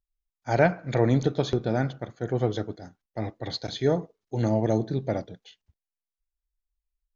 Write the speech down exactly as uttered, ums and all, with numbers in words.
Ara reunim tots els ciutadans per fer-los executar, per prestació, una obra útil per a tots.